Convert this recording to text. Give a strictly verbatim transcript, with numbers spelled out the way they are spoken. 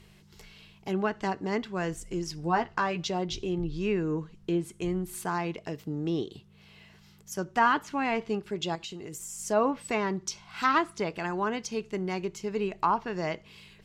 And what that meant was, is what I judge in you is inside of me. So that's why I think projection is so fantastic. And I want to take the negativity off of it,